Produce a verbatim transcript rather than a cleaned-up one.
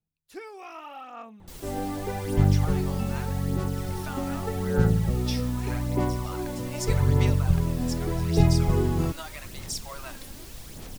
to um. By trying all that, he found out where the true happiness lies. He's gonna reveal that in this conversation, so I'm not gonna be a spoiler.